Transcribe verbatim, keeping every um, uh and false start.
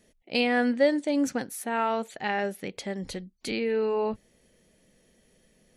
And then things went south, as they tend to do.